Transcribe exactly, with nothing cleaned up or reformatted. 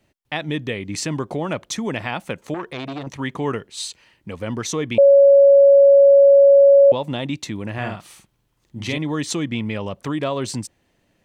At midday, December corn up two and a half at four eighty and three quarters. November soybean twelve ninety-two and a half. January soybean meal up three dollars and